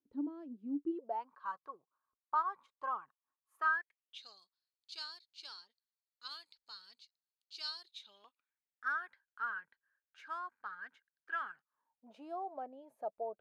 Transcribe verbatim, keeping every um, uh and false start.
તમારા UP bank ખાતું પાંચ ત્રણ સાત છ ચાર ચાર આઠ પાંચ ચાર છ આઠ આઠ છ પાંચ ત્રણ જીઓ મની સપોર્ટ